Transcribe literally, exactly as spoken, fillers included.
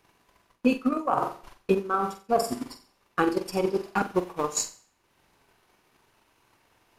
He grew up in Mount Pleasant and attended Applecross